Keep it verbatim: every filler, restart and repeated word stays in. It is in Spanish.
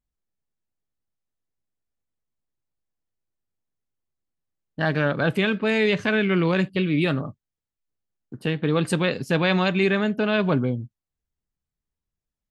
Ya, claro. Al final puede viajar en los lugares que él vivió, ¿no? ¿Cachai? Pero igual se puede, se puede mover libremente una vez vuelve.